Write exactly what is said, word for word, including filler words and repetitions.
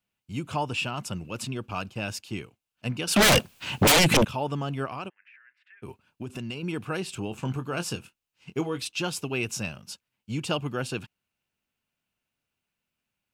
You call the shots on what's in your podcast queue. And guess what? Now you can call them on your auto insurance too with the Name Your Price tool from Progressive. It works just the way it sounds. You tell Progressive